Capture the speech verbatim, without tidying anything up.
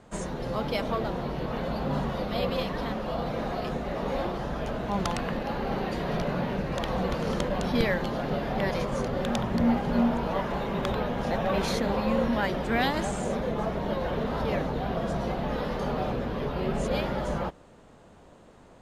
Okay, hold on. Maybe I can. Hold on. Here, here it is. Let me show you my dress. Here. You see?